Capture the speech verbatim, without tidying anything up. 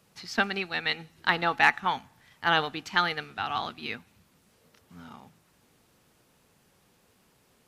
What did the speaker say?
to so many women I know back home, and I will be telling them about all of you. Oh.